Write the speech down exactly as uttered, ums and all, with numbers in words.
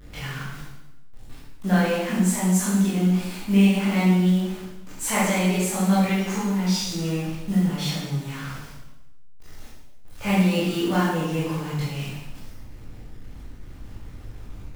너의 항상 섬기는 내 하나님이 사자에게서 너를 구원하시기에 능하셨느냐. 다니엘이 왕에게 고하되